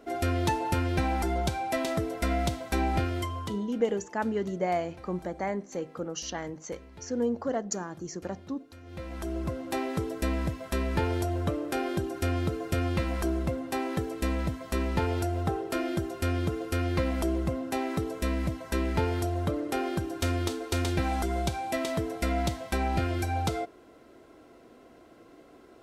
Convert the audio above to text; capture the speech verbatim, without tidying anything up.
Il libero scambio di idee, competenze e conoscenze sono incoraggiati soprattutto